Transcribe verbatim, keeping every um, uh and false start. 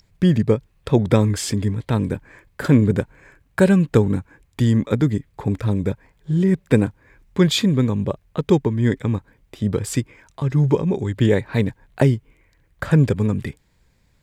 ꯄꯤꯔꯤꯕ ꯊꯧꯗꯥꯡꯁꯤꯡꯒꯤ ꯃꯇꯥꯡꯗ ꯈꯟꯕꯗ ꯀꯔꯝ ꯇꯧꯅ ꯇꯤꯝ ꯑꯗꯨꯒꯤ ꯈꯣꯡꯊꯥꯡꯗ ꯂꯦꯞꯇꯅ ꯄꯨꯟꯁꯤꯟꯕ ꯉꯝꯕ ꯑꯇꯣꯞꯄ ꯃꯤꯑꯣꯏ ꯑꯃ ꯊꯤꯕ ꯑꯁꯤ ꯑꯔꯨꯕ ꯑꯃ ꯑꯣꯏꯕ ꯌꯥꯏ ꯍꯥꯏꯅ ꯑꯩ ꯈꯟꯗꯕ ꯉꯝꯗꯦ ꯫